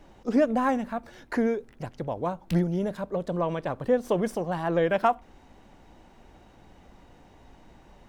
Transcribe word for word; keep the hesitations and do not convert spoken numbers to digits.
เลือกได้นะครับคืออยากจะบอกว่าวิวนี้นะครับเราจำลองมาจากประเทศสวิตเซอร์แลนด์เลยนะครับ